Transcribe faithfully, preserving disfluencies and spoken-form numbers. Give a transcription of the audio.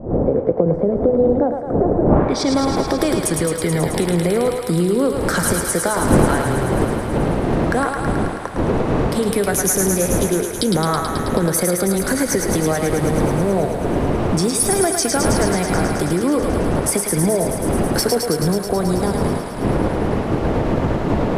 でこのセロトニンが少なくなってしまうことでうつ病っていうのが起きるんだよっていう仮説があるが、研究が進んでいる今、このセロトニン仮説って言われるものも実際は違うんじゃないかっていう説もすごく濃厚になって